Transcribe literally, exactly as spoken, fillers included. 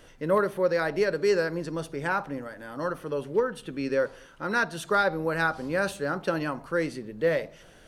In order for the idea to be there, that means it must be happening right now. In order for those words to be there, I'm not describing what happened yesterday. I'm telling you I'm crazy today.